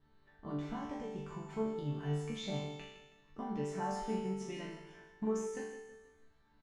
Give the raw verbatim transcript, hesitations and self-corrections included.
und forderte die Kuh von ihm als Geschenk. Um des Hausfriedens willen musste